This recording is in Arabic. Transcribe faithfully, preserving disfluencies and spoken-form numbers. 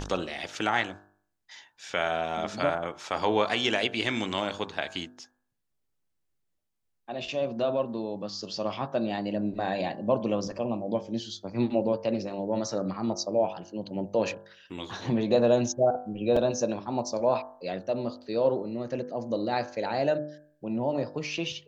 افضل لاعب في العالم. ف... ف... بالظبط. فهو اي لعيب يهمه ان هو ياخدها اكيد. انا شايف ده برضو، بس بصراحه يعني لما يعني برضو لو ذكرنا موضوع فينيسيوس، ففي موضوع تاني زي موضوع مثلا محمد صلاح ألفين وتمنتاشر. انا مظبوط. مش قادر انسى مش قادر انسى ان محمد صلاح يعني تم اختياره ان هو ثالث افضل لاعب في العالم، وان هو ما يخشش